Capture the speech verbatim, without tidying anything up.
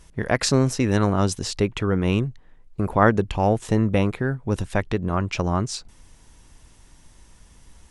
Your Excellency then allows the stake to remain?" inquired the tall, thin banker with affected nonchalance.